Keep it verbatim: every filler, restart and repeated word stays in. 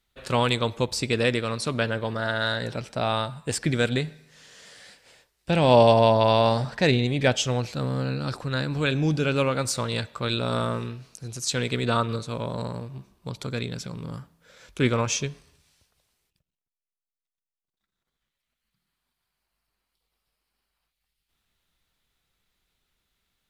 elettronica, un po' psichedelico, non so bene come in realtà descriverli. Però carini, mi piacciono molto eh, alcune, un po' il mood delle loro canzoni, ecco, il, eh, le sensazioni che mi danno sono molto carine secondo me. Tu li conosci?